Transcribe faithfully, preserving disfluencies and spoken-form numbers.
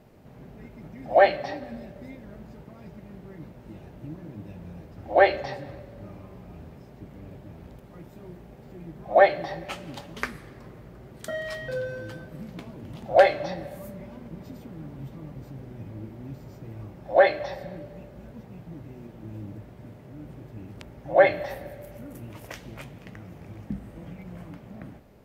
Wait. Wait. Wait. Wait. Wait. Wait.